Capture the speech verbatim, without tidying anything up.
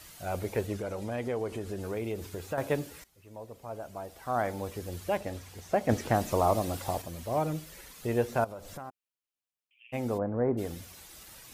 uh, because you've got omega, which is in radians per second. If you multiply that by time, which is in seconds, the seconds cancel out on the top and the bottom. So you just have a sine angle in radians.